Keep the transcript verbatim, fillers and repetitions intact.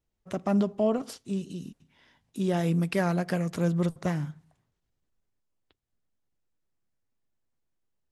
tapando poros y, y, y ahí me quedaba la cara otra vez brotada.